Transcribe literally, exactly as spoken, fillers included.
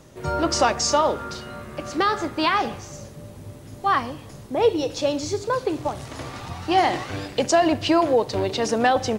Looks like salt. It's melted the ice. Why? Maybe it changes its melting point. Yeah, it's only pure water which has a melting